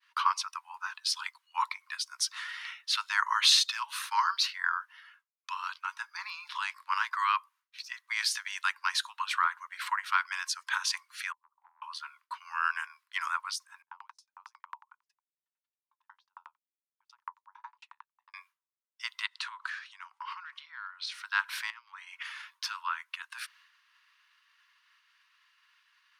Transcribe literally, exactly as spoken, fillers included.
concept of all that is like walking distance. So there are still farms here, but not that many. Like when I grew up, we used to be like my school bus ride would be forty-five minutes of passing fields and corn, and you know that was. And now it's housing development. There's uh, it's like a ratchet. And it it took you know a hundred years for that family to like get the.